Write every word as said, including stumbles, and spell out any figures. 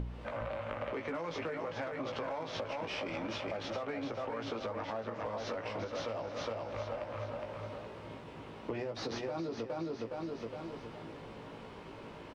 We can illustrate what happens to all such machines by studying the forces on the hydrofoil section itself. We have suspended the